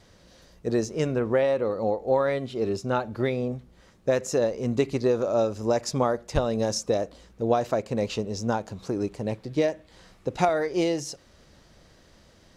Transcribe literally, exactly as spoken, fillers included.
It is in the red or, or orange. It is not green. That's uh, indicative of Lexmark telling us that the Wi-Fi connection is not completely connected yet. The power is